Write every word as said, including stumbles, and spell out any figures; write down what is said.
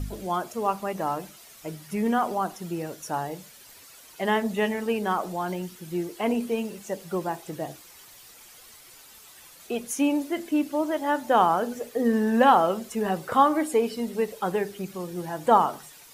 want to walk my dog. I do not want to be outside. And I'm generally not wanting to do anything except go back to bed. It seems that people that have dogs love to have conversations with other people who have dogs.